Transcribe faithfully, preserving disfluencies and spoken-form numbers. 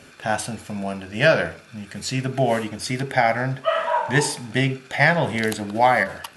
passing from one to the other. And you can see the board, you can see the pattern. This big panel here is a wire.